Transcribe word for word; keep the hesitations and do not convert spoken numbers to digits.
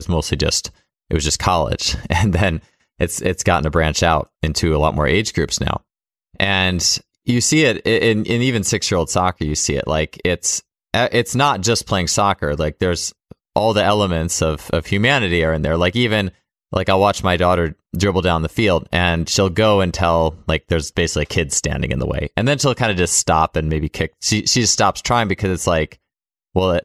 was mostly just, it was just college. And then it's it's gotten to branch out into a lot more age groups now. And you see it in, in even six-year-old soccer, you see it. Like, it's it's not just playing soccer. Like, there's all the elements of, of humanity are in there. Like, even, like, I'll watch my daughter dribble down the field, and she'll go and tell, like, there's basically a kid standing in the way. And then she'll kind of just stop and maybe kick. She, she just stops trying because it's like, well,